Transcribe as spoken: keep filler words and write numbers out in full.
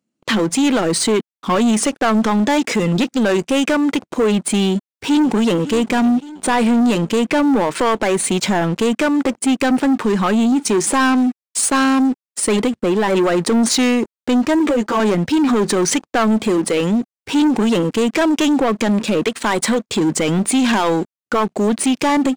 投資來說，可以適當降低權益類基金的配置，偏股型基金、債券型基金和貨幣市場基金的資金分配可以依照三、三、四的比例為中樞，並根據個人偏好做適當調整。偏股型基金經過近期的快速調整之後，各股之間的